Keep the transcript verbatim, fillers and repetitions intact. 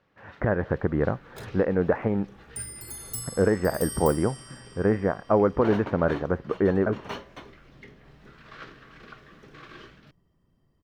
كارثة كبيرة، لأنه دحين رجع البوليو، رجع أو البوليو لسه ما رجع بس يعني